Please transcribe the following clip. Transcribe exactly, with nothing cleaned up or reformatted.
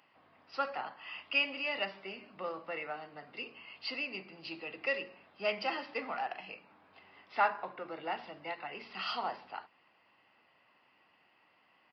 स्वतः केंद्रीय रस्ते व परिवहन मंत्री श्री नितीनजी गडकरी यांच्या हस्ते होणार आहे सात ऑक्टोबरला संध्याकाळी सहा वाजता।